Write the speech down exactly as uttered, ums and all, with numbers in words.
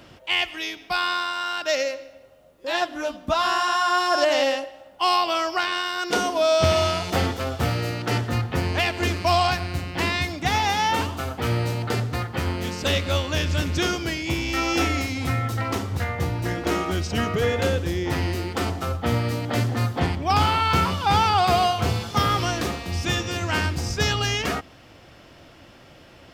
Everybody, everybody, all around the world, every boy and girl, you say go listen to me, we'll do the stupidity.